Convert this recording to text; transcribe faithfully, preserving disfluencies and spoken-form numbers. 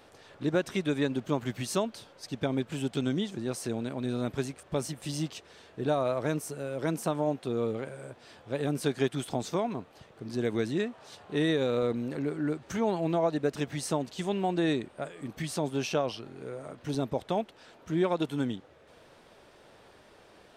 Les batteries deviennent de plus en plus puissantes, ce qui permet plus d'autonomie. Je veux dire, c'est, on, est, on est dans un principe physique. Et là, rien ne, rien ne s'invente, rien ne se crée, tout se transforme, comme disait Lavoisier. Et euh, le, le, plus on, on aura des batteries puissantes qui vont demander une puissance de charge euh, plus importante, plus il y aura d'autonomie.